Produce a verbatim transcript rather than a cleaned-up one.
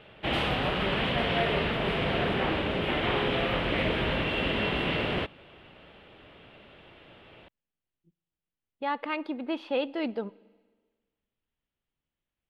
Ya kanki bir de şey duydum.